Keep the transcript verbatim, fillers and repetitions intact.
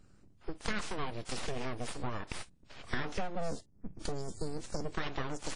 I'm fascinated to see how this works. Our job is to use thirty-five dollars to